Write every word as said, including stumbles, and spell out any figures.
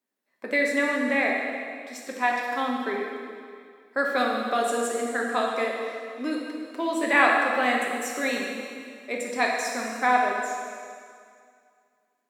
But there's no one there, just a patch of concrete. Her phone buzzes in her pocket. Luke pulls it out to glance at the screen. It's a text from Kravitz.